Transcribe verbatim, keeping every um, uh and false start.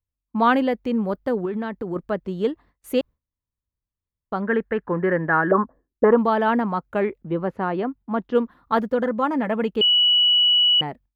மாநிலத்தின் மொத்த உள்நாட்டு உற்பத்தியில் சே பங்களிப்பைக் கொண்டிருந்தாலும், பெரும்பாலான மக்கள் விவசாயம் மற்றும் அது தொடர்பான நடவடிக்கை.